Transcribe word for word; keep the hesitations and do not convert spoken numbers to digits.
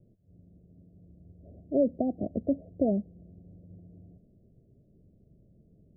Ой, папа, это что?